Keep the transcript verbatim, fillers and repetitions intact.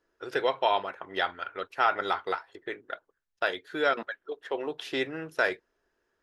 รู้สึกว่าพอเอามาทำยำอะรสชาติมันหลากหลายขึ้นแบบใส่เครื่องเป็นลูกชงลูกชิ้นใส่